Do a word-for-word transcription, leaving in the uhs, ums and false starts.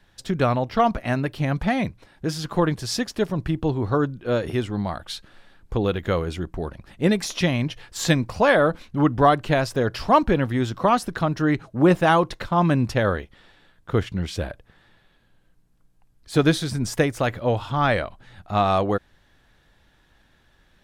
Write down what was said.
to Donald Trump and the campaign. This is according to six different people who heard uh, his remarks. Politico is reporting. In exchange, Sinclair would broadcast their Trump interviews across the country without commentary, Kushner said. So this is in states like Ohio, uh, where